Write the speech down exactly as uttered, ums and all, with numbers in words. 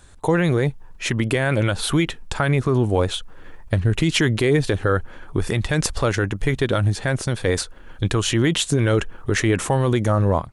Accordingly, she began in a sweet, tiny little voice, and her teacher gazed at her with intense pleasure depicted on his handsome face until she reached the note where she had formerly gone wrong.